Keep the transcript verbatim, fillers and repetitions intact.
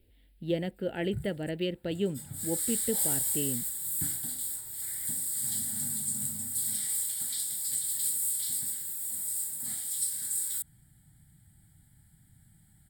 எனக்கு அளித்த வரவேற்பையும் ஒப்பிட்டு பார்த்தேன்.